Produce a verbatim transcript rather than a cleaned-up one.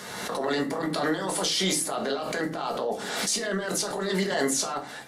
come l'impronta neofascista dell'attentato sia emersa con evidenza